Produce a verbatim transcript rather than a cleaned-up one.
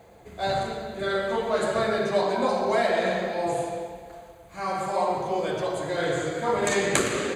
And you know, club players playing their drop, they're not aware of how far on the court their drops are going. So they're coming in.